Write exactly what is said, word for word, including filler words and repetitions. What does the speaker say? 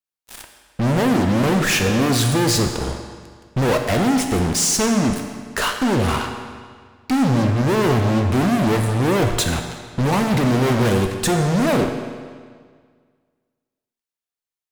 No motion is visible, nor anything save colour, in warm blue of water widening away to milk.